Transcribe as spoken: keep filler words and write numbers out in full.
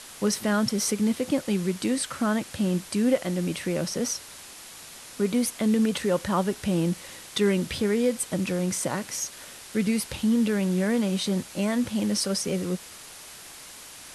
was found to significantly reduce chronic pain due to endometriosis, reduce endometrial pelvic pain during periods and during sex, reduce pain during urination, and pain associated with